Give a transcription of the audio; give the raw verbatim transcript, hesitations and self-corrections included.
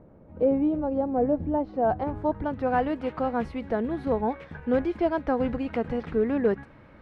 Et oui, Mariam, le flash info plantera le décor. Ensuite, nous aurons nos différentes rubriques telles que le lot